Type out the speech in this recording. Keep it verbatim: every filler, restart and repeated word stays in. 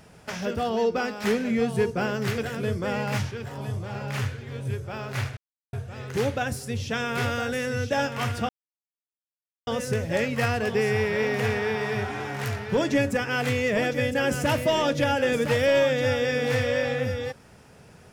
طابت گل yüzü بلخ ما تو بستی şanında atası Heyder'dir bu gece Ali evine sefa gelibdir